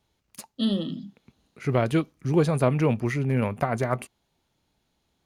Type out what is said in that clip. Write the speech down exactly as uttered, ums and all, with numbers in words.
嗯，是吧？就如果像咱们这种不是那种大家族